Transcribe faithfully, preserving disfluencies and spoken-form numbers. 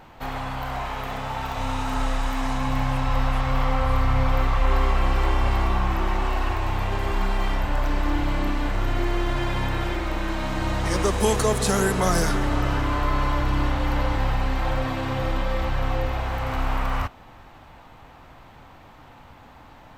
In the book of Jeremiah,